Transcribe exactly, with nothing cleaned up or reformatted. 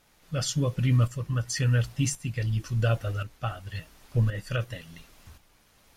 La sua prima formazione artistica gli fu data dal padre, come ai fratelli.